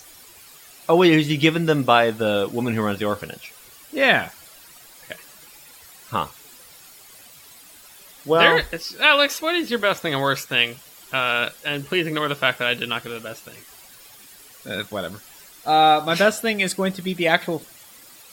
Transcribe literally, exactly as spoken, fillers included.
Oh, wait, is he given them by the woman who runs the orphanage? Yeah. Okay. Huh. Well, it's, Alex, what is your best thing and worst thing? Uh, and please ignore the fact that I did not get the best thing. Uh, whatever. Uh, my best thing is going to be the actual